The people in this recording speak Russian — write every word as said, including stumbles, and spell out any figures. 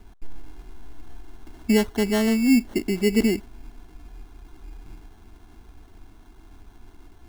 Я сказала выйти и забери.